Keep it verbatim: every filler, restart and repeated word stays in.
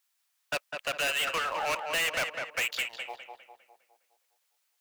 สัปดาห์นี้คุณโอ๊ตได้แบบไปกิน